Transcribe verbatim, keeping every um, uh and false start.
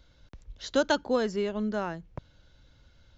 что такое за ерунда